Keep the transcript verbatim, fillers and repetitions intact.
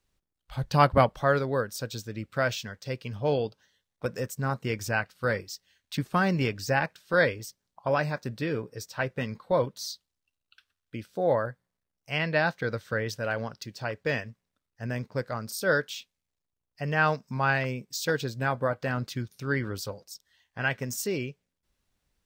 talk about part of the word, such as the depression or taking hold, but it's not the exact phrase. To find the exact phrase, all I have to do is type in quotes before and after the phrase that I want to type in, and then click on search, and now my search is now brought down to three results. And I can see